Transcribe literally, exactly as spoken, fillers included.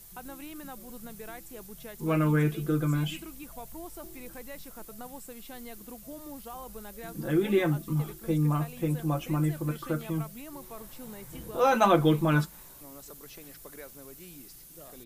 Одновременно будут набирать и обучать водителей. Среди других вопросов, переходящих от одного совещания к другому, жалобы на грязную воду от жителей Крымской столицы. Решение проблемы поручил найти главу. У нас обращение по грязной воде есть.